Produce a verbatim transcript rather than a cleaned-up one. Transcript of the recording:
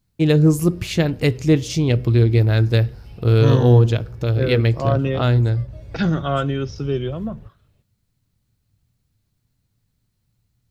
ile hızlı pişen etler için yapılıyor genelde e, hmm. o ocakta evet, yemekler. Ani, Aynen. ani ısı veriyor ama.